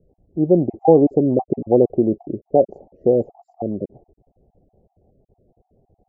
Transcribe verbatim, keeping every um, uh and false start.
Even before recent market volatility, Ford's shares were slumping.